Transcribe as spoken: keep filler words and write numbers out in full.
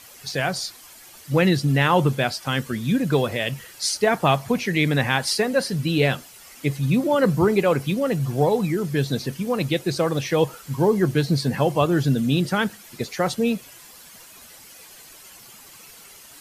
assess when is now the best time for you to go ahead, step up, put your name in the hat, send us a D M. If you want to bring it out, if you want to grow your business, if you want to get this out on the show, grow your business and help others in the meantime, because trust me,